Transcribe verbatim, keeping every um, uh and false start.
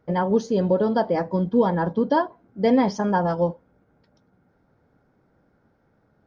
nagusien borondatea kontuan hartuta, dena esanda dago.